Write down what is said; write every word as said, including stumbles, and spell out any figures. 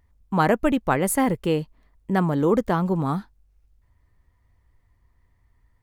மரப்படி பழசா இருக்கே, நம்ம லோடு தாங்குமா?